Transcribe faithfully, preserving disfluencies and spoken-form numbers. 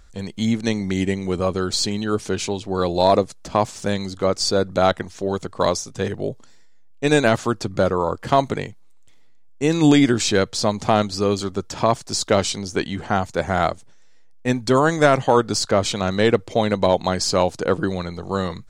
an evening meeting with other senior officials where a lot of tough things got said back and forth across the table in an effort to better our company. In leadership, sometimes those are the tough discussions that you have to have. And during that hard discussion, I made a point about myself to everyone in the room.